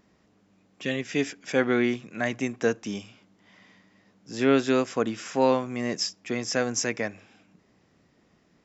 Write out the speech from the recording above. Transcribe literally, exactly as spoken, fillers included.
twenty fifth February nineteen thirty, zero zero forty four minutes twenty seven second